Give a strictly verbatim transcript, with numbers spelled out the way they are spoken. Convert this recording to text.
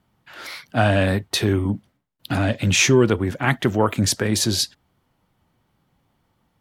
uh, to uh, ensure that we have active working spaces